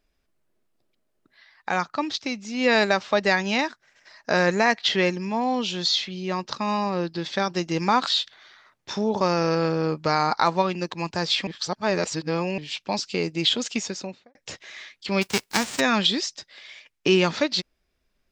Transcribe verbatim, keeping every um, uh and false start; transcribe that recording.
Alors, comme je t'ai dit euh, la fois dernière, euh, là actuellement, je suis en train euh, de faire des démarches pour euh, bah, avoir une augmentation du travail. Là, c'est donc, je pense qu'il y a des choses qui se sont faites qui ont été assez injustes. Et en fait,